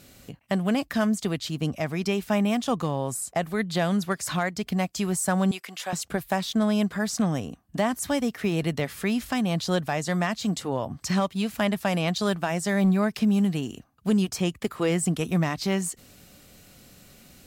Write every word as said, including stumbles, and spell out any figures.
And when it comes to achieving everyday financial goals, Edward Jones works hard to connect you with someone you can trust professionally and personally. That's why they created their free financial advisor matching tool to help you find a financial advisor in your community. When you take the quiz and get your matches,